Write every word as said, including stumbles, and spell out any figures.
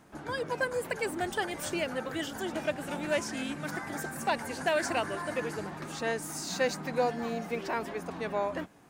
No i potem jest takie zmęczenie przyjemne, bo wiesz, że coś dobrego zrobiłeś i masz taką satysfakcję, że dałeś radę, dobiegłeś do mety. Przez sześć tygodni zwiększałam sobie stopniowo